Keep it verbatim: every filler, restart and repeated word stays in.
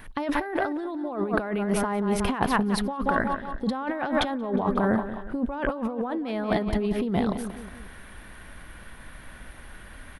I have heard a little more regarding the Siamese cats from Miss Walker, the daughter of General Walker, who brought over one male and three females.